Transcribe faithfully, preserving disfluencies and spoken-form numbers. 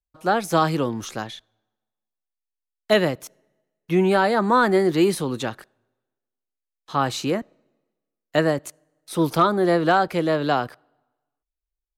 sıfatlar zahir olmuşlar. Evet, dünyaya manen reis olacak. Haşiye, evet, Sultan-ı Levlak-e Levlak.